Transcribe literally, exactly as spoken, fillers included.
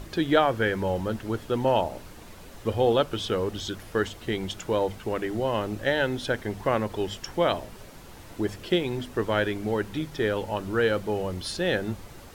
to Yahweh moment with them all. The whole episode is at First Kings twelve twenty-one and Second Chronicles twelve, with Kings providing more detail on Rehoboam's sin